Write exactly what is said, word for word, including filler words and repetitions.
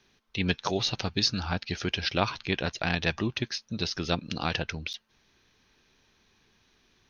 Die mit großer Verbissenheit geführte Schlacht gilt als eine der blutigsten des gesamten Altertums.